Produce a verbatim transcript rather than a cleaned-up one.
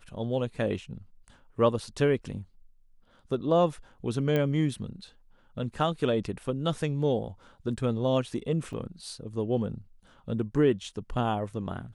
remarked on one occasion, rather satirically, that love was a mere amusement, and calculated for nothing more than to enlarge the influence of the woman and abridge the power of the man.